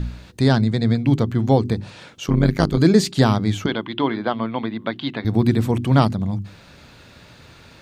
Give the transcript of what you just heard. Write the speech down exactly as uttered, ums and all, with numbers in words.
anni viene venduta più volte sul mercato delle schiavi. I suoi rapitori le danno il nome di Bakita, che vuol dire fortunata, ma non